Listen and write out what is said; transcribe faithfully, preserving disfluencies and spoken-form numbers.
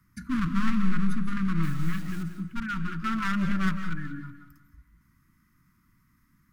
Scopa numerose delle Madonie dello scultore napoletano Angelo Vaccarella.